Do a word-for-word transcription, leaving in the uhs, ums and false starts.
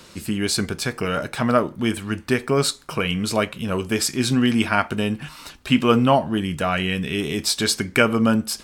theorists in particular are coming out with ridiculous claims like, you know, this isn't really happening. People are not really dying. It's just the government